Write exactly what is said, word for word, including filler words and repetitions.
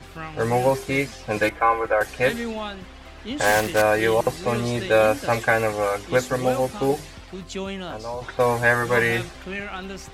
removal keys, and they come with our kit. And uh, you also need uh, some kind of a clip removal tool. And also everybody